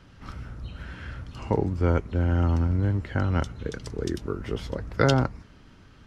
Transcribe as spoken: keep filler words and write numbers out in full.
hold that down and then kind of lever just like that.